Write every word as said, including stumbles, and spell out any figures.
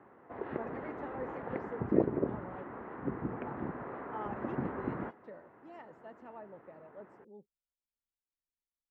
But every time I see Chris Tinton, I'm like, uh, he could be an actor. Yes, that's how I look at it. Let's we'll